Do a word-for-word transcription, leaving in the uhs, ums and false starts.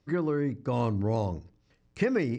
regularly gone wrong. Kimmy